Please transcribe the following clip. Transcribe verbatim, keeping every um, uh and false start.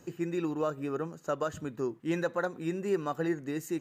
ஹிந்தியில் உருவாகி வரும் சபாஷ் மித்து. இந்த படம் இந்திய மகளிர் தேசிய